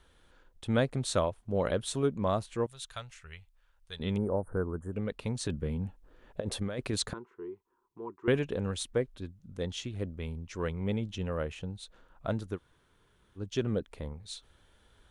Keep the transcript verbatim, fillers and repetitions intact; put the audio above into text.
To make himself more absolute master of his country than any of her legitimate kings had been, and to make his country more dreaded and respected than she had been during many generations under the legitimate kings.